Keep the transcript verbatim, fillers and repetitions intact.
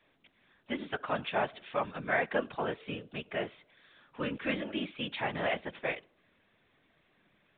This is a contrast from American policymakers who increasingly see China as a threat.